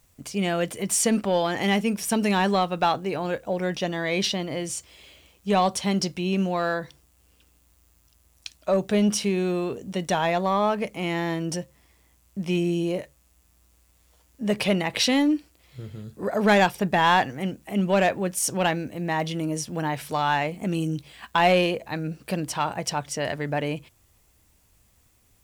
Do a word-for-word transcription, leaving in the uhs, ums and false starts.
It's, you know, it's it's simple. And, and I think something I love about the older, older generation is y'all tend to be more open to the dialogue and the the connection mm-hmm. r- right off the bat. And and what I, what's what I'm imagining is when I fly. I mean, I I'm gonna talk. I talk to everybody.